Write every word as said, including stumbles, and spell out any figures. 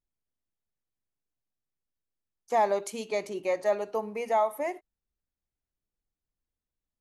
चलो ठीक है ठीक है, चलो तुम भी जाओ फिर।